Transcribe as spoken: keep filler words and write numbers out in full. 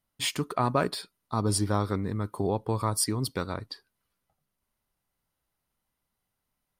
Stück Arbeit, aber sie waren immer kooperationsbereit.